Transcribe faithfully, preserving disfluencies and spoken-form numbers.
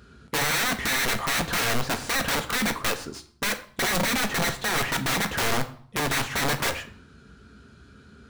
You're in a period of hard times and sometimes credit crisis, but you are ready to restore what had been a term industrial depression.